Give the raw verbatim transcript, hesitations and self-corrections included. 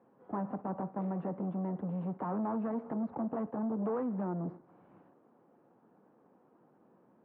com essa plataforma de atendimento digital e nós já estamos completando dois anos.